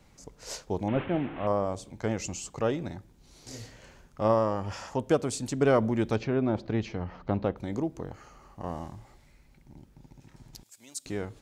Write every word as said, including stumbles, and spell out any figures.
Вот, но начнем, конечно, с Украины. Вот пятого сентября будет очередная встреча контактной группы в Минске.